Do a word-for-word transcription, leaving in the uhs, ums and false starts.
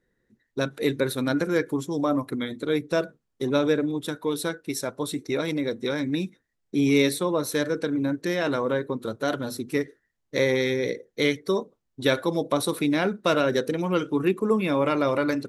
La- el personal de recursos humanos que me va a entrevistar, él va a ver muchas cosas quizás positivas y negativas en mí y eso va a ser determinante a la hora de contratarme. Así que eh, esto ya como paso final para, ya tenemos el currículum y ahora a la hora de la